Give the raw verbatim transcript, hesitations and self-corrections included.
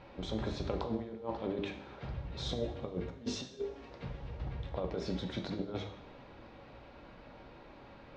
Il me semble que c'est un cambrioleur avec son euh, policier. On va passer tout de suite au doublage.